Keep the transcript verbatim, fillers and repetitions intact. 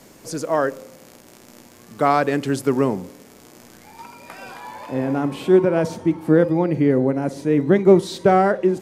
This is art. God enters the room. And I'm sure that I speak for everyone here when I say Ringo Starr is